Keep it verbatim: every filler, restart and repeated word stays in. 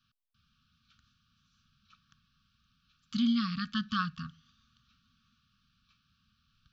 Стреляй, рататата.